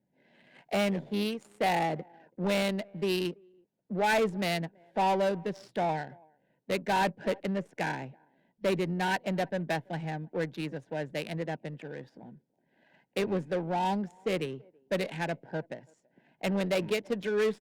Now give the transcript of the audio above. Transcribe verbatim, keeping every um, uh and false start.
And he said, when the wise men followed the star that God put in the sky, they did not end up in Bethlehem where Jesus was. They ended up in Jerusalem. It was the wrong city, but it had a purpose. And when they get to Jerusalem,